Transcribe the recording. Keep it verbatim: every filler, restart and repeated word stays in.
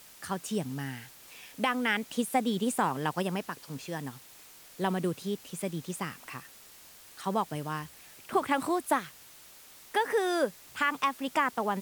เขาเถียงมาดังนั้นทฤษฎีที่สองเราก็ยังไม่ปักธงเชื่อเนาะเรามาดูที่ทฤษฎีที่สามค่ะเขาบอกไว้ว่าถูกทั้งคู่จ้ะก็คือทางแอฟริกาตะวัน